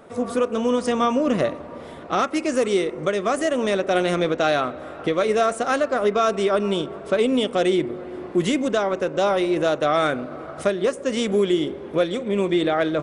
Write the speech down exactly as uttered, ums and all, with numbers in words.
खूबसूरत नमूनों से मामूर है। आप ही के ज़रिए बड़े वाज़ेह रंग में अल्लाह ताला ने हमें बताया कि वइज़ा सअलका इबादी अन्नी फ़इन्नी क़रीब उजीबु दावत दाई इज़ा दआन फलयस्तजीबू ली वलयुमिनू बी लअल्लहुम